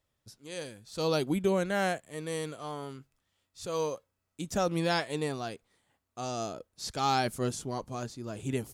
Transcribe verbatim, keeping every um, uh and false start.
Yeah. So like we doing that, and then um, so he tells me that, and then like uh, Sky for a Swamp Posse, like he didn't